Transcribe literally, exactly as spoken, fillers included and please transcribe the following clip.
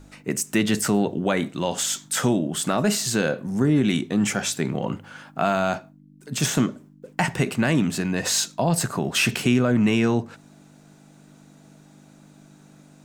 It's digital weight loss tools. Now, this is a really interesting one. Uh, just some epic names in this article. Shaquille O'Neal,